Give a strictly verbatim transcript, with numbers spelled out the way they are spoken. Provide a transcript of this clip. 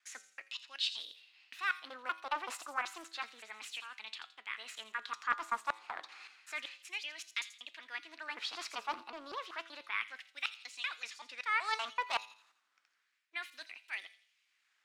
support Twitch. In fact, in the rep that every single one since Jeff is a mystery talk, and I talked about this in podcast purpose episode. So, listeners, you list asking to put going into the link for description, and immediately if you quickly look back, look, without listening out, was home to the title and put it. No, look further.